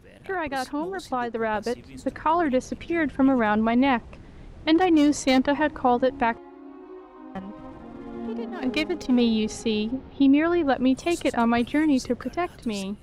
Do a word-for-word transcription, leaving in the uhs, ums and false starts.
After I got home, replied the rabbit, the collar disappeared from around my neck, and I knew Santa had called it back. He did not give it to me, you see. He merely let me take it on my journey to protect me.